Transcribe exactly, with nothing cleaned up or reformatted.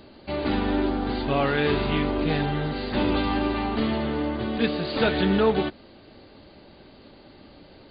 As far as you can see, this is such a noble